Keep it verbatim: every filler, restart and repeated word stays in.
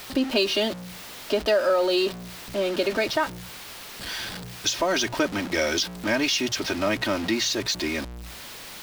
Be patient, get there early, and get a great shot. As far as equipment goes, Maddie shoots with a Nikon D sixty and